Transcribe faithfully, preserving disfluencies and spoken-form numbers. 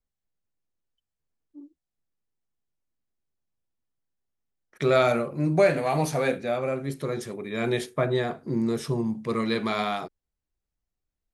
Claro, bueno, vamos a ver, ya habrás visto la inseguridad en España no es un problema